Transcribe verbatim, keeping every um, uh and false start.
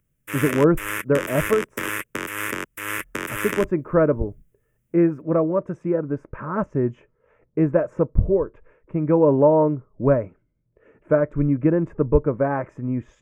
Is it worth their efforts? I think what's incredible is what I want to see out of this passage is that support can go a long way. In fact, when you get into the book of Acts and you